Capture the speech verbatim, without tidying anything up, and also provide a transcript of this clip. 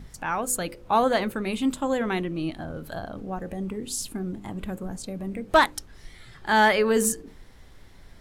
spouse. Like, all of that information totally reminded me of uh, waterbenders from Avatar: The Last Airbender. But uh, it was